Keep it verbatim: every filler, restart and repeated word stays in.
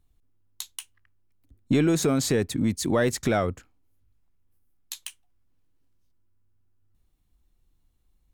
Yellow sunset with white cloud.